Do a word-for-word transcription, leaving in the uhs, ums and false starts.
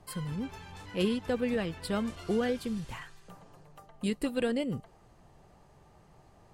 소는 에이더블유알 점 오알지입니다. 유튜브로는